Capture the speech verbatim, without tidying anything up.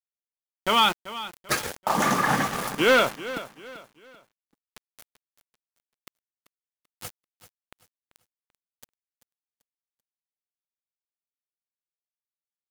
Come on, come on, come on, come on. Yeah, yeah, yeah, yeah.